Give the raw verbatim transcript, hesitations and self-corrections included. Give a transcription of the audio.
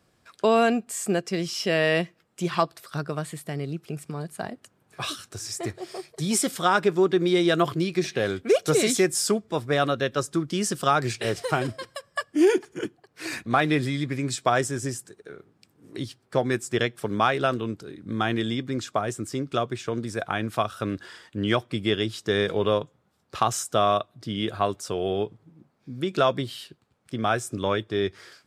Und natürlich äh, die Hauptfrage, was ist deine Lieblingsmahlzeit? Ach, das ist der. Diese Frage wurde mir ja noch nie gestellt. Wirklich? Das ist jetzt super, Bernadette, dass du diese Frage stellst. Meine Lieblingsspeise ist, ich komme jetzt direkt von Mailand und meine Lieblingsspeisen sind, glaube ich, schon diese einfachen Gnocchi-Gerichte oder Pasta, die halt so, wie glaube ich, die meisten Leute